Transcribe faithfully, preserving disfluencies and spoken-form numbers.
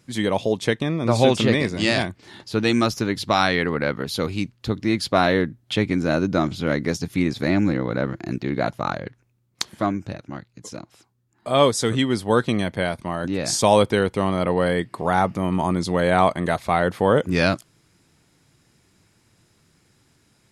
So you get a whole chicken? And the whole chicken, amazing. Yeah. yeah. So they must have expired or whatever. So he took the expired chickens out of the dumpster, I guess, to feed his family or whatever, and dude got fired from Pathmark itself. Oh, so he was working at Pathmark, yeah. saw that they were throwing that away, grabbed them on his way out, and got fired for it? Yeah.